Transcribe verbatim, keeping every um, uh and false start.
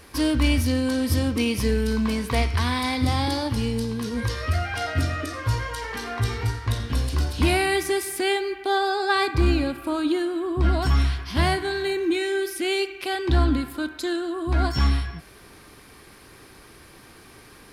Zubi-zoo, zubi-zoo means that I love you. Here's a simple idea for you. Heavenly music and only for two.